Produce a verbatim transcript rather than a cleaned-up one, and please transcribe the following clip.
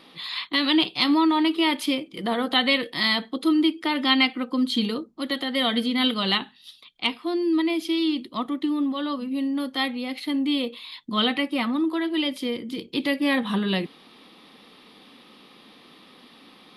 আহ, মানে এমন অনেকে আছে যে ধরো তাদের আহ, প্রথম দিককার গান একরকম ছিল, ওটা তাদের অরিজিনাল গলা। এখন মানে সেই অটোটিউন বলো বিভিন্ন তার রিয়াকশন দিয়ে গলাটাকে এমন করে ফেলেছে যে এটাকে আর ভালো লাগে